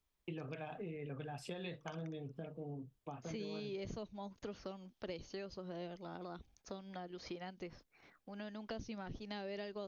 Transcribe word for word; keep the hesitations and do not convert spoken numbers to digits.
Y los, gra- eh, los glaciales también deben estar como bastante buenos. Sí, esos monstruos son preciosos de ver, la verdad. Son alucinantes. Uno nunca se imagina ver algo